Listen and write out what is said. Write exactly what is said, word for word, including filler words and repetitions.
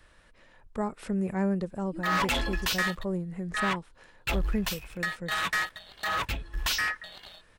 brought from the island of Elba and dictated by Napoleon himself, were printed for the first time.